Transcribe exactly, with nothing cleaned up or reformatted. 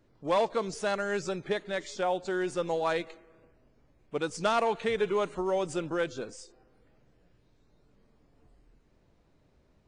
welcome centers and picnic shelters and the like, but it's not okay to do it for roads and bridges.